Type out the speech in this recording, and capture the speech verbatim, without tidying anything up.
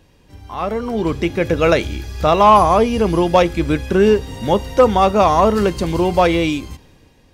அறுநூறு டிக்கெட்டுகளை தலா ஆயிரம் ரூபாய்க்கு விற்று மொத்தமாக ஆறு லட்சம் ரூபாயை